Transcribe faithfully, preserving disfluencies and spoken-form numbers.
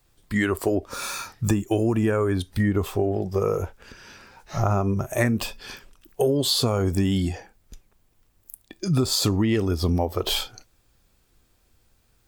beautiful. The audio is beautiful. The um, and also the the surrealism of it